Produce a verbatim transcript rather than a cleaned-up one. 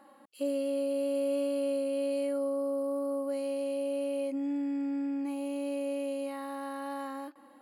e o en e a